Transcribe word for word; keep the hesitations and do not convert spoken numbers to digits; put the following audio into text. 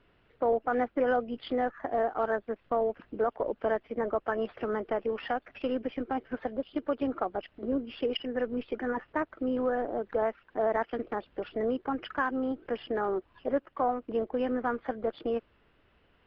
zespołów anestezjologicznych oraz zespołów bloku operacyjnego pani instrumentariuszek. Chcielibyśmy Państwu serdecznie podziękować. W dniu dzisiejszym zrobiliście dla nas tak miły gest, racząc nas pysznymi pączkami, pyszną rybką. Dziękujemy Wam serdecznie.